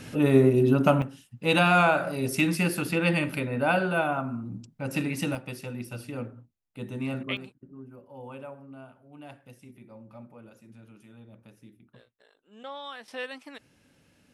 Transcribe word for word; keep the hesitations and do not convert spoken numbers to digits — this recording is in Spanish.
Eh, yo también. Era eh, ciencias sociales en general, la, mm, así le dice la especialización que tenía el En, colegio tuyo, o era una, una específica, un campo de las ciencias sociales en específico. no, ese era en general.